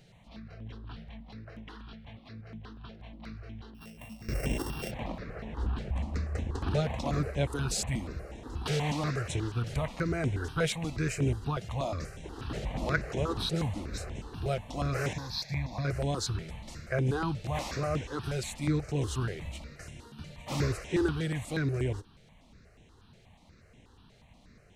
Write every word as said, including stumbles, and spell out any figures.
Black Cloud F S Steel. Bill Robertson, the Duck Commander, Special Edition of Black Cloud. Black Cloud Snow Boost. Black Cloud F S Steel High Velocity. And now Black Cloud F S Steel Close Range. The most innovative family of